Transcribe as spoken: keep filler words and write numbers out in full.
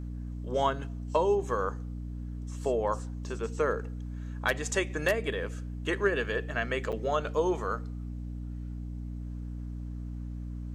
one over four to the third. I just take the negative, get rid of it, and I make a one over